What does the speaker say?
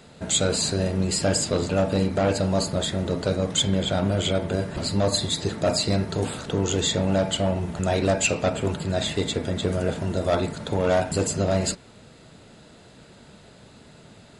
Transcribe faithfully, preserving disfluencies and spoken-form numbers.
Przez Ministerstwo Zdrowia i bardzo mocno się do tego przymierzamy, żeby wzmocnić tych pacjentów, którzy się leczą. Najlepsze opatrunki na świecie będziemy refundowali, które zdecydowanie